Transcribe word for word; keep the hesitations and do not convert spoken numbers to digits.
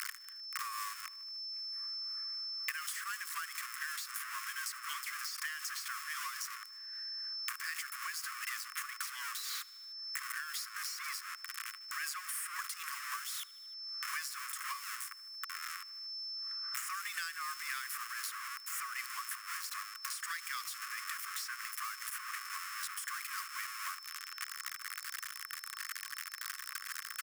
Um, and I was trying to find a comparison for him, and as I'm going through the stats, I start realizing Patrick Wisdom is a pretty close comparison this season. Rizzo, fourteen homers, Wisdom, twelve. thirty-nine R B I for Rizzo, thirty-one for Wisdom. The strikeouts are the big difference, seventy-five to forty-one. Wisdom striking out way more.